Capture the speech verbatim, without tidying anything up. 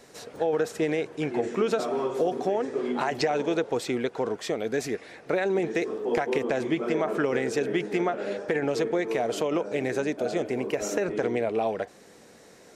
Obras tiene inconclusas o con hallazgos de posible corrupción. Es decir, realmente Caquetá es víctima, Florencia es víctima, pero no se puede quedar solo en esa situación, tiene que hacer terminar la obra.